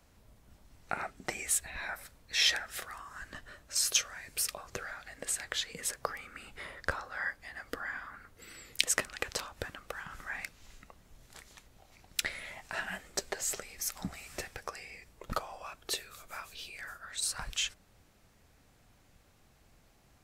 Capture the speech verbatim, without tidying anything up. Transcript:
Um, these have chevron stripes all throughout, and this actually is a creamy color and a brown. It's kind of like a top and a brown, right? And the sleeves only typically go up to about here or such.